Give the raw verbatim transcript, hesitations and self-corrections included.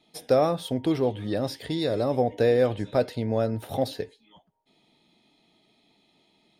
Sta sont aujourd'hui inscrits à l'inventaire du patrimoine français.